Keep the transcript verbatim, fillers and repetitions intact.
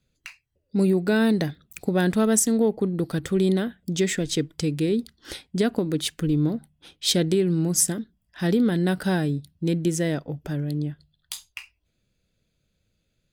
Mu Uganda, ku bantu abasinga okudduka tulina Joshua Cheptegei, Jacob Kipulimo, Shadil Musa, Halima Nakai ne Desire Oparanya.